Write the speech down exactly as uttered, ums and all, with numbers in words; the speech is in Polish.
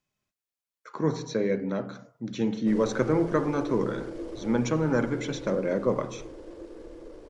"Wkrótce jednak, dzięki łaskawemu prawu natury, zmęczone nerwy przestały reagować."